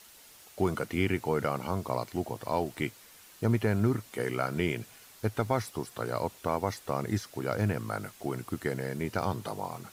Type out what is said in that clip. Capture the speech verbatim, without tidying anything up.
Kuinka tiirikoidaan hankalat lukot auki ja miten nyrkkeillään niin, että vastustaja ottaa vastaan iskuja enemmän kuin kykenee niitä antamaan.